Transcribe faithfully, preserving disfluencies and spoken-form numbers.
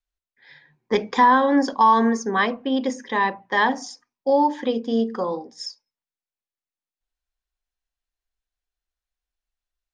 The town's arms might be described thus: or fretty gules.